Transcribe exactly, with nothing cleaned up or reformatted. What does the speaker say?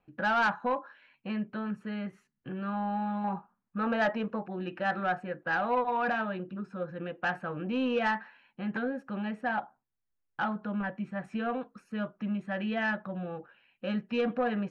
trabajo, entonces no, no me da tiempo publicarlo a cierta hora o incluso se me pasa un día. Entonces con esa automatización se optimizaría como el tiempo de mis